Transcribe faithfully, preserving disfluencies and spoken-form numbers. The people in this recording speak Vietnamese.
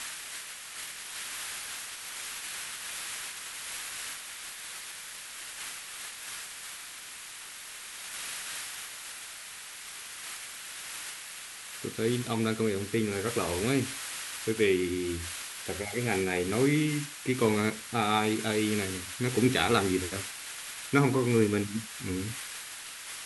Tôi thấy ông đang công nghệ thông tin là rất là ổn ấy, bởi vì thật ra cái ngành này nói cái con a i, a i này nó cũng chả làm gì được đâu, nó không có con người mình. Ừ.